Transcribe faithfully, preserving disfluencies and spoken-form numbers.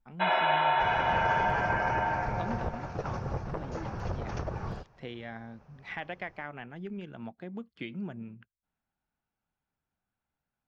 ẩn sinh ấn tượng cho người nhận dạ. Thì à, hai trái cacao này nó giống như là một cái bước chuyển mình